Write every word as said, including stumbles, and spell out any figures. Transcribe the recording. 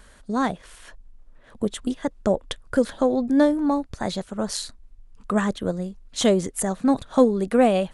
Life, which we had thought could hold no more pleasure for us, gradually shows itself not wholly grey